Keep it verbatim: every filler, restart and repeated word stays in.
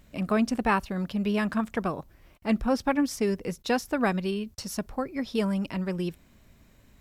and going to the bathroom can be uncomfortable, and Postpartum Soothe is just the remedy to support your healing and relieve